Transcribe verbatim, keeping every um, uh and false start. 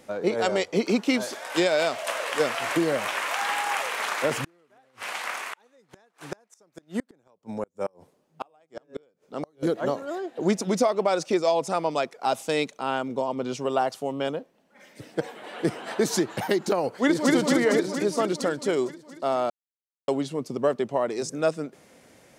Uh, he, yeah. I mean, he, he keeps, uh, yeah, yeah, yeah. Yeah. That's good. I think that, that's something you can help him with, though. I like it. I'm good. I'm good. Are no. you really? We, we talk about his kids all the time. I'm like, I think I'm going, I'm going to just relax for a minute. See, hey, Tone. We just, we just, his, his son just turned two. Uh, we just went to the birthday party. It's nothing.